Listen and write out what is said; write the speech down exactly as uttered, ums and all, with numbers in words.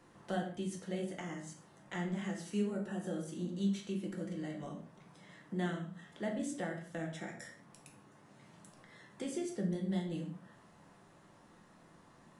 but displays S and has fewer puzzles in each difficulty level. Now, let me start Fairtrack. This is the main menu.